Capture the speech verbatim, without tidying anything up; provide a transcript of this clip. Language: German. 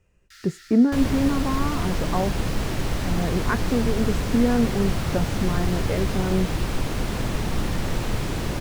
das immer ein Thema war, also auch äh, in Aktien zu investieren und dass meine Eltern